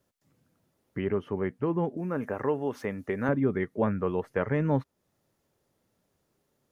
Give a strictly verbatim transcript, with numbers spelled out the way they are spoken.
pero sobre todo un algarrobo centenario de cuando los terrenos